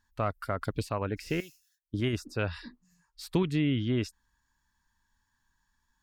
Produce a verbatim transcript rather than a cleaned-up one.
так, как описал Алексей. Есть студии, есть